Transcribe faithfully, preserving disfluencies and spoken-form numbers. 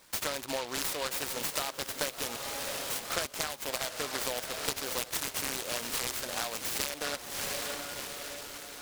turns more resources and stop expecting Craig Counsell to have good results with pitchers like Tucci and Jason Alexander.